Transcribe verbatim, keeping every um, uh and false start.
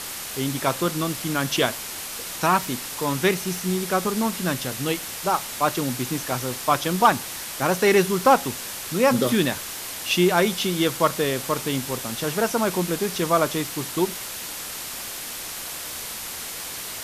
indicatori non-financiari. Trafic, conversii sunt indicatori non-financiari. Noi, da, facem un business ca să facem bani, dar asta e rezultatul, nu e acțiunea. Da. Și aici e foarte, foarte important. Și aș vrea să mai completez ceva la ce ai spus tu.